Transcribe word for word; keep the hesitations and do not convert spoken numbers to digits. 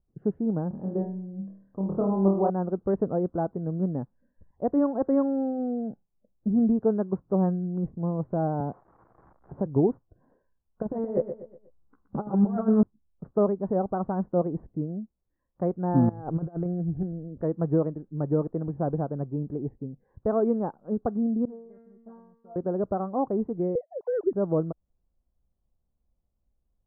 Tsushima, and then kung gusto mo mag one hundred percent o i-platinum yun na. Ito yung ito yung hindi ko nagustuhan mismo sa sa Ghost kasi uh, more story kasi ako, para sa akin story is king. Kahit na madaming kahit majority majority na magsasabi sa atin na gameplay is king. Pero yun nga, pag hindi story talaga parang okay, sige, reasonable.